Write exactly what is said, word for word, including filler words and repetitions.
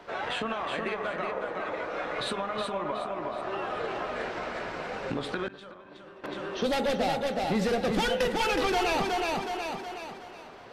শোনো এদিকে তাকাও সুবহানাল্লাহ বলবা বুঝতে পেরেছো সোজা কথা নিজেরা তো পণ্ডিত মনে করো না